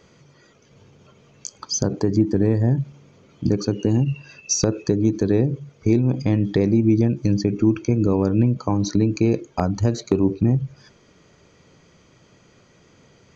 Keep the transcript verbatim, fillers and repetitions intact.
सत्यजीत रे है, देख सकते हैं। सत्यजीत रे फिल्म एंड टेलीविज़न इंस्टीट्यूट के गवर्निंग काउंसिल के अध्यक्ष के रूप में